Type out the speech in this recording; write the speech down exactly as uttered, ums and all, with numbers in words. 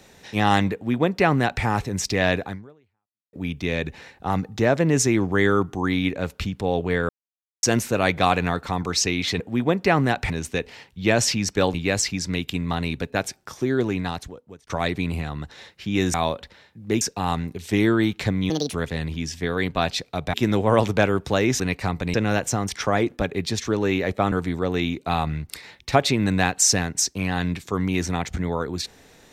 And we went down that path instead. I'm really happy we did. Um, Devin is a rare breed of people where sense that I got in our conversation, we went down that path is that yes, he's building, yes, he's making money, but that's clearly not what, what's driving him. He is out, makes um very community driven. He's very much about making the world a better place in a company. I know that sounds trite, but it just really, I found Ravi really um, touching in that sense. And for me as an entrepreneur, it was